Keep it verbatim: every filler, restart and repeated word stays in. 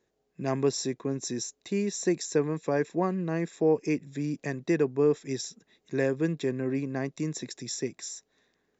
Number Sequence is T six seven five one nine four eight V and date of birth is eleven January nineteen sixty six